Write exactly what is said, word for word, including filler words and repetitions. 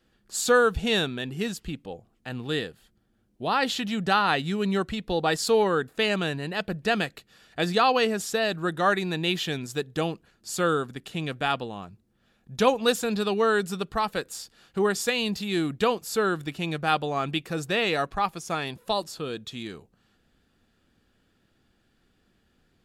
Serve him and his people and live. Why should you die, you and your people, by sword, famine, and epidemic, as Yahweh has said regarding the nations that don't serve the king of Babylon? Don't listen to the words of the prophets who are saying to you, don't serve the king of Babylon, because they are prophesying falsehood to you.